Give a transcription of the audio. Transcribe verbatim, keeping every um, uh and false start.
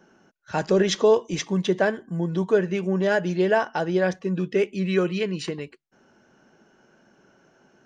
Jatorrizko hizkuntzetan munduko erdigunea direla adierazten dute hiri horien izenek.